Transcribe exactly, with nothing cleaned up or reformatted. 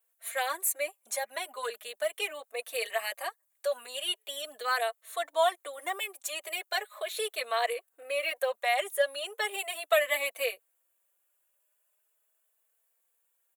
France में जब मैं गोलकीपर के रूप में खेल रहा था तो मेरी टीम द्वारा फुटबॉल टूर्नामेंट जीतने पर खुशी के मारे मेरे तो पैर जमीन पर ही नहीं पड़ रहे थे।